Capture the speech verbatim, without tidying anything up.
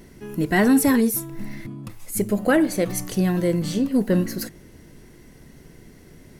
n'est pas un service. C'est pourquoi le service client d'Engie ou paiement sous